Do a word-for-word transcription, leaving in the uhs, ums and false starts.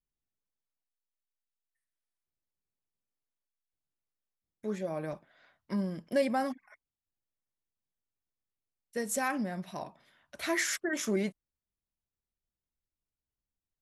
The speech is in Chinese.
不需要遛。嗯，那一般的话，在家里面跑，它是属于